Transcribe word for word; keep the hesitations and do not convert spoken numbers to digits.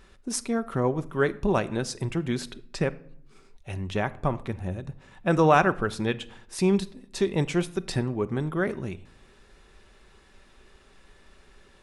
The Scarecrow with great politeness introduced Tip and Jack Pumpkinhead, and the latter personage seemed to interest the Tin Woodman greatly.